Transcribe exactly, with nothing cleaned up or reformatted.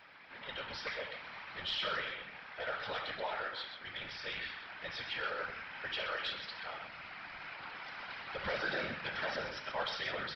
Indo-Pacific, ensuring that our collective waters remain safe and secure for generations to come. The President, the presence of our sailors